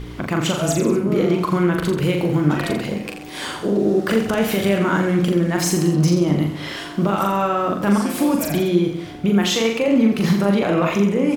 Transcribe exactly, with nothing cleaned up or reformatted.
كم شخص بيقول بيقول لك هون مكتوب هيك وهون مكتوب هيك، وكل طائفة غير ما أنه يمكن من نفس الديانة. بقى تما نفوت بمشاكل يمكن الطريقة الوحيدة